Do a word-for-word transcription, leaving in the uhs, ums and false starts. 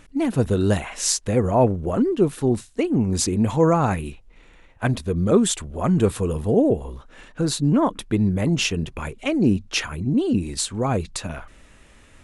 Nevertheless, there are wonderful things in Horai, and the most wonderful of all has not been mentioned by any Chinese writer.